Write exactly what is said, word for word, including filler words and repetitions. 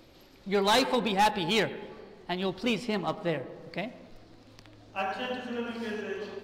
Your life will be happy here, and you'll please Him up there. Okay?